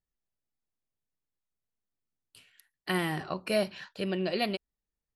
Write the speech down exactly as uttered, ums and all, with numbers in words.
À ok, thì mình nghĩ là nếu